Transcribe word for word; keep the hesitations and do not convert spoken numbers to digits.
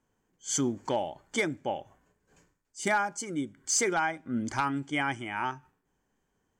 事故警报，请进入室内，毋通惊吓。